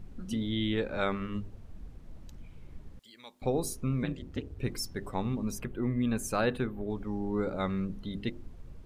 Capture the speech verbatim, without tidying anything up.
die, ähm, die immer posten, wenn die Dickpics bekommen. Und es gibt irgendwie eine Seite, wo du ähm, die Dick